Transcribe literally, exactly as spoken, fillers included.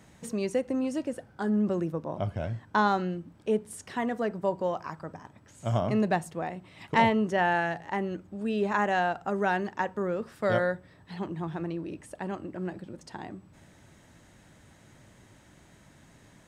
This music, the music is unbelievable. Okay. Um, it's kind of like vocal acrobatics uh-huh. in the best way. Cool. And uh, and we had a, a run at Baruch for yep. I don't know how many weeks. I don't. I'm not good with time.